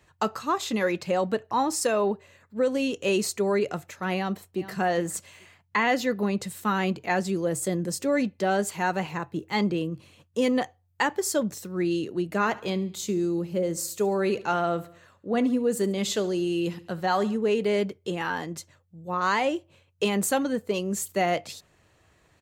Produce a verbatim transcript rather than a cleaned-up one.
a cautionary tale, but also really a story of triumph, because as you're going to find as you listen, the story does have a happy ending. In episode three, we got into his story of when he was initially evaluated and why, and some of the things that